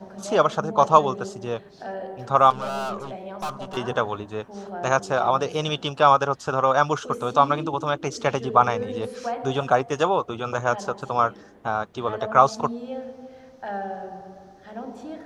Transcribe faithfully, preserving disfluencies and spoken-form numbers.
ছি আবার সাথে কথাও heu, বলতেছি যে heu, ধরো আমরা s'il y a des ওই expériences PUBG qu'on তে a যেটা বলি যে pour, দেখা যাচ্ছে hem, আমাদের enemy টিমকে আমাদের হচ্ছে ধরো ambush করতে হবে। তো আমরা কিন্তু aussi প্রথম এ একটা স্ট্র্যাটেজি je বানায় নিই je যে দুই জন souhaite গাড়িতে যাবো, দুই জন দেখা যাচ্ছে হচ্ছে তোমার ralentir, আ কি বলে এটা ক্রাউজ কর ralentir, hem, ralentir